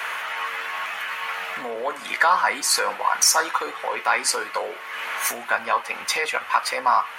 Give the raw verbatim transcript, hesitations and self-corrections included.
我而家喺上環西區海底隧道附近有停車場泊車嗎？